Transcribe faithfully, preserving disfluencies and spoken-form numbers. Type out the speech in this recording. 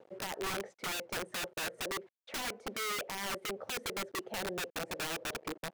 got links to it and so forth. So we've tried to be as inclusive as we can and make those available to people.